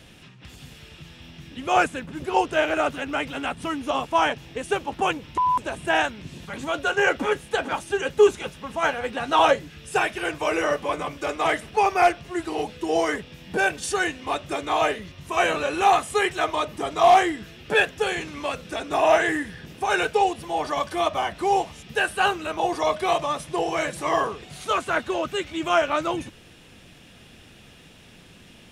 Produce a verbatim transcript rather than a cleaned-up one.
L'hiver, c'est le plus gros terrain d'entraînement que la nature nous a offert, et ça pour pas une c*** de scène. Fait que je vais te donner un petit aperçu de tout ce que tu peux faire avec la neige. Sacrer une volée un bonhomme de neige pas mal plus gros que toi. Bencher une motte de neige. Faire le lancer de la motte de neige. Péter une motte de neige. Faire le tour du Mont Jacob à la course. Descendre le Mont Jacob en snow racer. Ça, ça a compté que l'hiver annonce